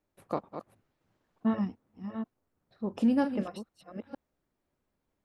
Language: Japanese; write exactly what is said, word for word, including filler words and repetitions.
か。はい。いやそう、気になってました。